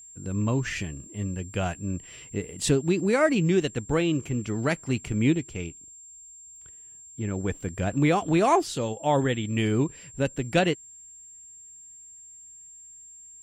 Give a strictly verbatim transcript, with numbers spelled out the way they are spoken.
the motion in the gut. And it, so we, we already knew that the brain can directly communicate, you know, with the gut. And we we also already knew that the gut